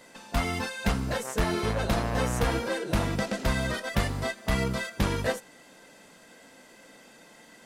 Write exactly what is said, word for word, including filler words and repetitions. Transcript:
Es el verano, es el verano.